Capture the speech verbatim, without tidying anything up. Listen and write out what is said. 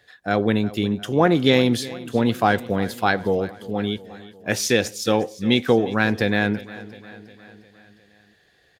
uh, winning team, twenty games, twenty-five points, five goals, twenty assists. So Mikko Rantanen,